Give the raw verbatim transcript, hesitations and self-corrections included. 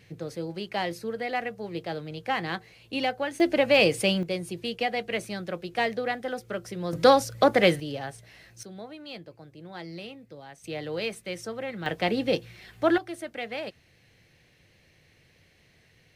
Se ubica al sur de la República Dominicana y la cual se prevé se intensifique a depresión tropical durante los próximos dos o tres días. Su movimiento continúa lento hacia el oeste sobre el Mar Caribe, por lo que se prevé